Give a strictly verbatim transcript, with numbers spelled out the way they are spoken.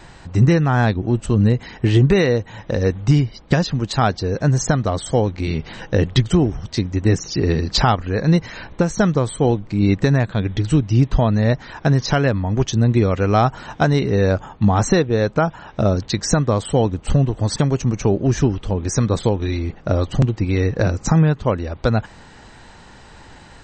Dinde naag uchune rimbe di gashimu charge and samda sogi digzu chig dides chabre ani da samda sogi dene ka digzu di thone ani chale mangbu chinan ge yorela ani masebe da chig samda sogi 총도 konsyambu chimbu cho ushu thogi samda sogi 총도 되게 창면 털이야.